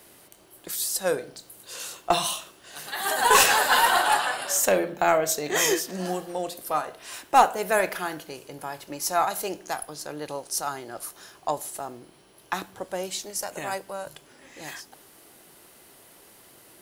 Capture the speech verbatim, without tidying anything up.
So, oh, so embarrassing. I was mortified. But they very kindly invited me, so I think that was a little sign of, of um, approbation. Is that the yeah. right word? Yes.